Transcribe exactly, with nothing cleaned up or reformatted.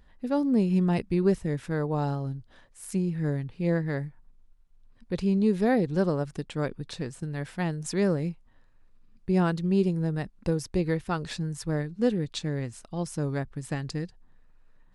If only he might be with her for a while and see her and hear her. But he knew very little of the Droitwiches and their friends, really, beyond meeting them at those bigger functions where literature is also represented,